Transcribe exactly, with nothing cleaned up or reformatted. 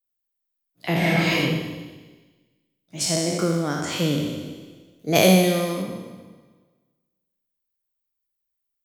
آآ حلو، عشان نكون واضحين، لإنه